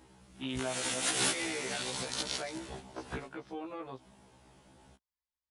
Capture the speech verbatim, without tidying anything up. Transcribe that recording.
Y la verdad es que Albert Einstein creo que fue uno de los